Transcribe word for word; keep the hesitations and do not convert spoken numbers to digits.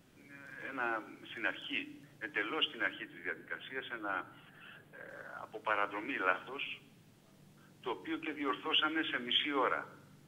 ένα, στην αρχή, εντελώς στην αρχή της διαδικασίας, ένα ε, από παραδρομή λάθος, το οποίο και διορθώσανε σε μισή ώρα.